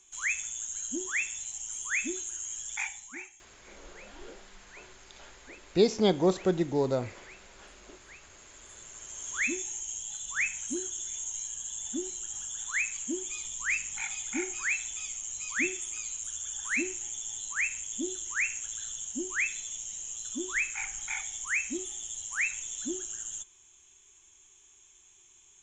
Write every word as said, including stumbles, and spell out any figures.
Песня Господи года.